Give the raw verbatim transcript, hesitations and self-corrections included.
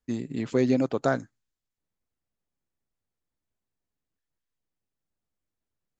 y, y fue lleno total.